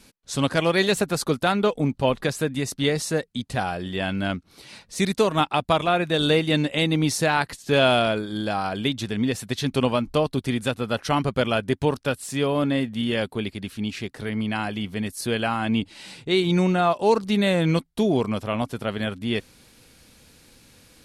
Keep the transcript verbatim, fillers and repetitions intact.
Sono Carlo Reglia, state ascoltando un podcast di S B S Italian. Si ritorna a parlare dell'Alien Enemies Act, la legge del millesettecentonovantotto utilizzata da Trump per la deportazione di uh, quelli che definisce criminali venezuelani, e in un ordine notturno tra la notte tra venerdì e